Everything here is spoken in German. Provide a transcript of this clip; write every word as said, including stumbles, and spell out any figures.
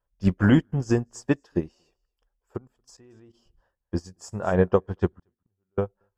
Die Blüten sind zwittrig, fünfzählig, besitzen eine doppelte Blütenhülle